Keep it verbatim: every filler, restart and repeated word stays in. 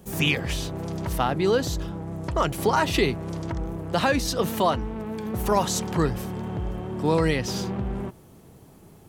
Fierce, fabulous, and flashy. The House of Fun. Frost-proof. Glorious.